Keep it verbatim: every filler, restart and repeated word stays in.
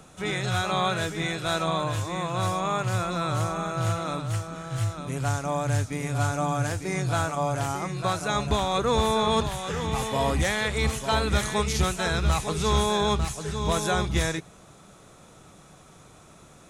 في غرانة في غرانة في غرانة في غرانة في غرانة بازم بارون هوای این قلب خون شده محزون بازم گریه